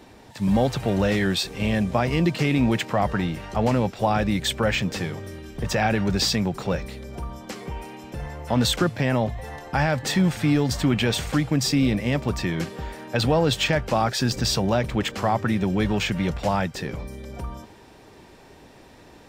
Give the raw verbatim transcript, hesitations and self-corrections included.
to multiple layers, and by indicating which property I want to apply the expression to, it's added with a single click. On the script panel, I have two fields to adjust frequency and amplitude, as well as checkboxes to select which property the wiggle should be applied to.